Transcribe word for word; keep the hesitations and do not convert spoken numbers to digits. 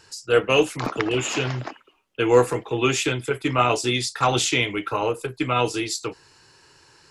They're both from Kalushin. They were from Kalushin, fifty miles east, Kalushin we call it, fifty miles east of